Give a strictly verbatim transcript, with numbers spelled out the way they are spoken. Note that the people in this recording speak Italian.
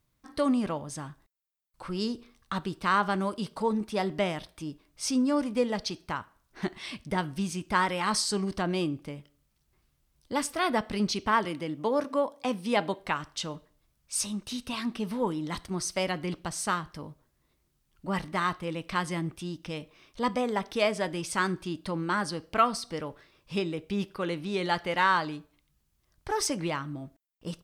Toni rosa. Qui abitavano i conti Alberti, signori della città, da visitare assolutamente. La strada principale del borgo è via Boccaccio. Sentite anche voi l'atmosfera del passato. Guardate le case antiche, la bella chiesa dei santi Tommaso e Prospero e le piccole vie laterali. Proseguiamo e